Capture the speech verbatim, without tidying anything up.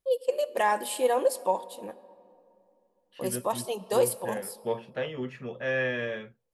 Equilibrado, tirando o esporte, né? O Tira esporte tem o, dois o, é, o pontos. Sport tá em último. É,